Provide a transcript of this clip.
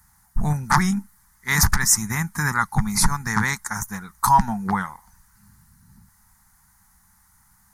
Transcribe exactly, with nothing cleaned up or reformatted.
Unwin es presidente de la Comisión de Becas del Commonwealth.